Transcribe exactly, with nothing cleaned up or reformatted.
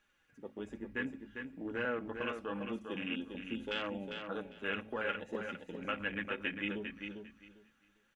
تبقى كويسه جدا، وده خلاص بقى موجود في الفيفا وحاجات ريكواير اساسي في المبنى اللي انت بتديله.